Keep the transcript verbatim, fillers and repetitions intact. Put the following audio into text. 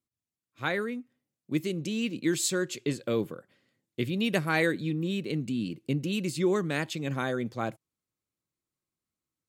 Hiring? With Indeed, your search is over. If you need to hire, you need Indeed. Indeed is your matching and hiring platform.